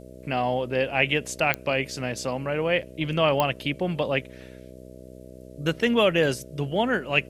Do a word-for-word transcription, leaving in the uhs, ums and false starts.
now that I get stock bikes and I sell them right away, even though I want to keep them. But like, the thing about it is the one or like